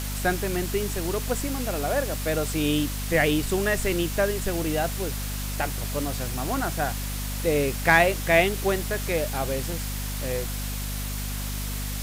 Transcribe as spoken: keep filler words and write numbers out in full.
constantemente inseguro, pues sí mandar a la verga. Pero si te hizo una escenita de inseguridad, pues tampoco no seas mamona. O sea, te cae, cae en cuenta que a veces eh,